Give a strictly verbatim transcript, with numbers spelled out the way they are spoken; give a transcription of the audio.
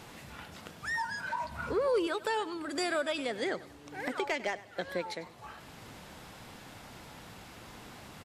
Ooh, ele está a morder a orelha dele. I think I got a picture.